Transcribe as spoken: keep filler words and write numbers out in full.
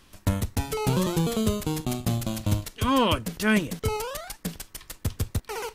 Oh, dang it.